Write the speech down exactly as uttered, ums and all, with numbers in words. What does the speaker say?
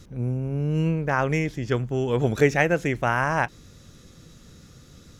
อืมดาวนี่สีชมพูเออผมเคยใช้แต่สีฟ้า